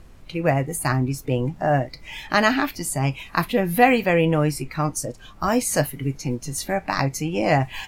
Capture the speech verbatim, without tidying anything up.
where the sound is being heard. And I have to say, after a very, very noisy concert, I suffered with tinnitus for about a year.